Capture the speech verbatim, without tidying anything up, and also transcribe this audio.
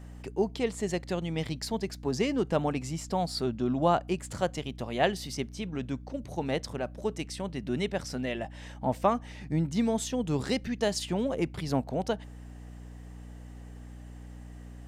auxquels ces acteurs numériques sont exposés, notamment l'existence de lois extraterritoriales susceptibles de compromettre la protection des données personnelles. Enfin, une dimension de réputation est prise en compte.